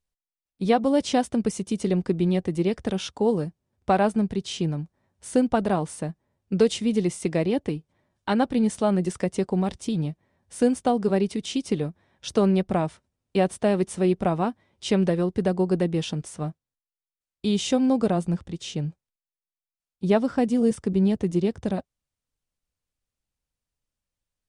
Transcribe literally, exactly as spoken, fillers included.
Я была частым посетителем кабинета директора школы по разным причинам. Сын подрался, дочь видели с сигаретой, она принесла на дискотеку мартини, сын стал говорить учителю, что он не прав, и отстаивать свои права, чем довел педагога до бешенства. И еще много разных причин. Я выходила из кабинета директора